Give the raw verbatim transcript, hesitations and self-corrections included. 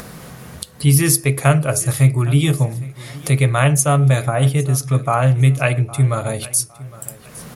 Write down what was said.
Dies ist bekannt als Regulierung der gemeinsamen Bereiche des globalen Miteigentümerrechts.